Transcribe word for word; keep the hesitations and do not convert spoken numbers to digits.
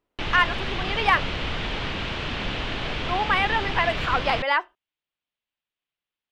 อ่านหนังสือพิมพ์วันนี้ได้ยังรู้ไหมเรื่องนี้กลายเป็นข่าวใหญ่ไปแล้ว